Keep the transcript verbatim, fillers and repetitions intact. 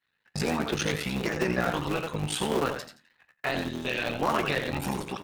زي ما انتم شايفين قاعدين نعرض لكم صورة الورقة اللي المفروض